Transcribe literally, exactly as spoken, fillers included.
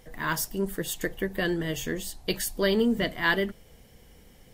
asking for stricter gun measures, explaining that added